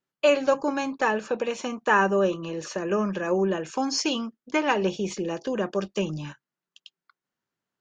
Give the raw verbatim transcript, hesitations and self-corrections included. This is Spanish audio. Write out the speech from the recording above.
El documental fue presentado en el Salón Raúl Alfonsín de la legislatura porteña.